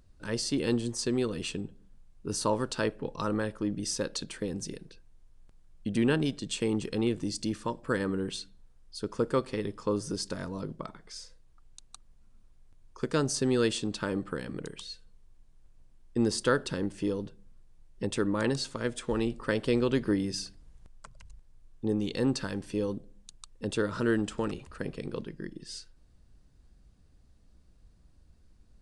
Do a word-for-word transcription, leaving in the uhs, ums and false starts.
I C engine simulation, the solver type will automatically be set to transient. You do not need to change any of these default parameters, so click OK to close this dialog box. Click on Simulation Time Parameters. In the Start Time field, enter minus five twenty crank angle degrees, and in the End Time field, enter one hundred twenty crank angle degrees.